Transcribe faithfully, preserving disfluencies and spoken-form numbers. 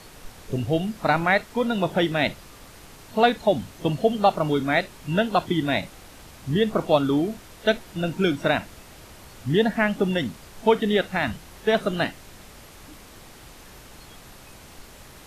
ទំហំfiveម៉ែត្រគុណនឹងtwentyម៉ែត្រផ្លូវធំទំហំsixteenម៉ែត្រនិងtwelveម៉ែត្រមានប្រព័ន្ធលូទឹកនិងភ្លើងស្រាប់មានហាងទំនិញភោជនីយដ្ឋានផ្ទះសំណាក់